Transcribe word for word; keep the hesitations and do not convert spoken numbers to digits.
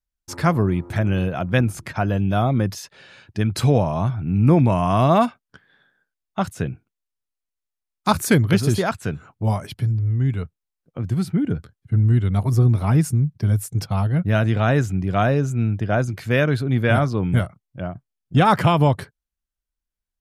Discovery Panel Adventskalender mit dem Tor Nummer achtzehn. achtzehn, richtig. Das ist die achtzehn. Boah, ich bin müde. Du bist müde? Ich bin müde. Nach unseren Reisen der letzten Tage. Ja, die Reisen, die Reisen, die Reisen quer durchs Universum. Ja, ja. Ja, ja Kavok.